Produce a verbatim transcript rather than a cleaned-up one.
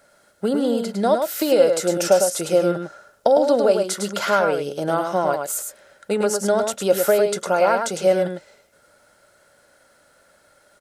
We need not fear to entrust to him all the weight we carry in our hearts. We must not be afraid to cry out to him,